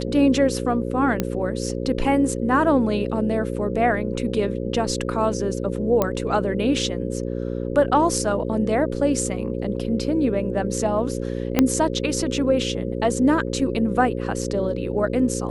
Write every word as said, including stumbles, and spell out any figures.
dangers from foreign force depends not only on their forbearing to give just causes of war to other nations, but also on their placing and continuing themselves in such a situation as not to invite hostility or insult.